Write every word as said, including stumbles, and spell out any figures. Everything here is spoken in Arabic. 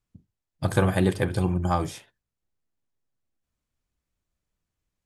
اكتر محل بتحب تاكل منه حواوشي؟